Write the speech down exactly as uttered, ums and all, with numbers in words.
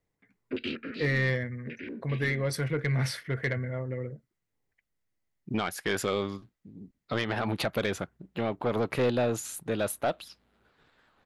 Eh, Como te digo, eso es lo que más flojera me da, la verdad. No, es que eso a mí me da mucha pereza. Yo me acuerdo que las de las tabs,